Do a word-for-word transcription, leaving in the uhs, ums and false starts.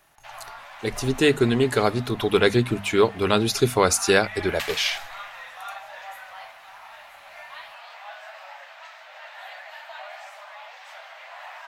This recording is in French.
L'activité économique gravite autour de l'agriculture, de l'industrie forestière et de la pêche.